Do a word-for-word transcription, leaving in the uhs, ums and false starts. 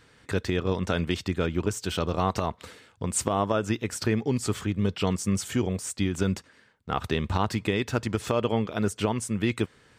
Sekretäre und ein wichtiger juristischer Berater. Und zwar, weil sie extrem unzufrieden mit Johnsons Führungsstil sind. Nach dem Partygate hat die Beförderung eines Johnson Weg